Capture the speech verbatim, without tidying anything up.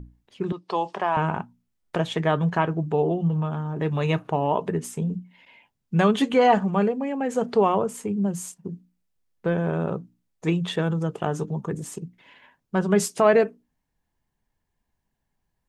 que lutou para para chegar num cargo bom numa Alemanha pobre, assim. Não de guerra, uma Alemanha mais atual, assim, mas ah, vinte anos atrás, alguma coisa assim. Mas uma história